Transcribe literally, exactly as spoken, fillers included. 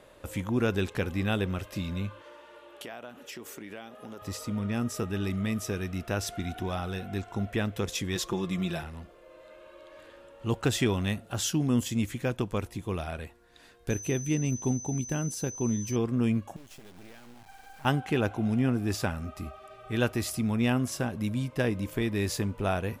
La figura del cardinale Martini, Chiara ci offrirà una testimonianza dell'immensa eredità spirituale del compianto arcivescovo di Milano. L'occasione assume un significato particolare, perché avviene in concomitanza con il giorno in cui celebriamo anche la comunione dei santi e la testimonianza di vita e di fede esemplare